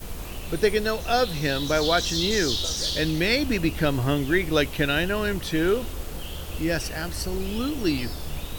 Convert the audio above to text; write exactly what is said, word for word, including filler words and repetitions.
But they can know of him by watching you and maybe become hungry. Like, can I know him too? Yes, absolutely.